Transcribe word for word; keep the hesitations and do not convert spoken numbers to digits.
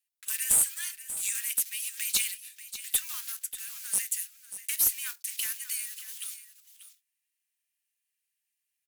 Parasını yönetmeyi becerim. Bütün bu anlattıklarımın özeti. Hepsini yaptın. Kendi değerini buldun.